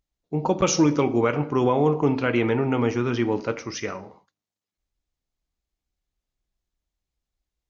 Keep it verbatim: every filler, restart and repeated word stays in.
Un cop assolit el govern promouen contràriament una major desigualtat social.